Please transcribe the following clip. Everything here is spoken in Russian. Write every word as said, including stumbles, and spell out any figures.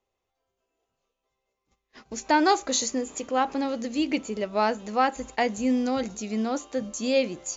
установка шестнадцатиклапанного двигателя ваз двадцать один ноль девяносто девять